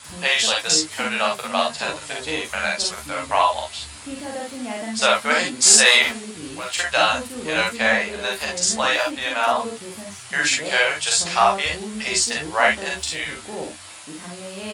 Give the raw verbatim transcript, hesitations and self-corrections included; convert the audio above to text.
page like this coded up in about ten to fifteen minutes with no problems. So go ahead and save. Once you're done, hit OK, and then hit display F D M L. Here's your code, just copy it and paste it right into